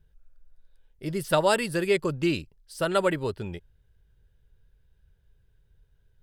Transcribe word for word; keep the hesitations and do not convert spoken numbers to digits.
ఇది సవారీ జరిగేకొద్దీ సన్నబడిపోతుంది.